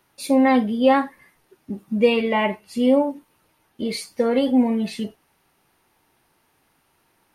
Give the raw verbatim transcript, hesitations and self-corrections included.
És una guia de l'Arxiu Històric Municipal.